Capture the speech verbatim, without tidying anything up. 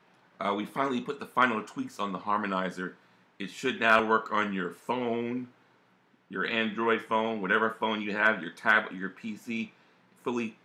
Uh, we finally put the final tweaks on the harmonizer. It should now work on your phone, your Android phone, whatever phone you have, your tablet, your P C, fully